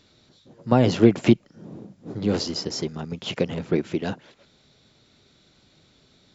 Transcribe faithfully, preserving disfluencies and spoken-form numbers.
Mine is red feet. Yours is the same. I mean chicken have red feet ah.